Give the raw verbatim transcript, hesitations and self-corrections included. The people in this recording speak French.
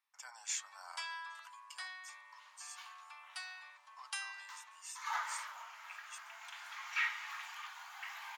International Cricket Team autorise dix sélections individuelles.